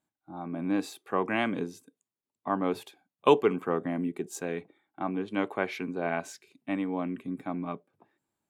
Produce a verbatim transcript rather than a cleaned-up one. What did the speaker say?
Um, and this program is our most open program, you could say. Um, there's no questions asked. Anyone can come up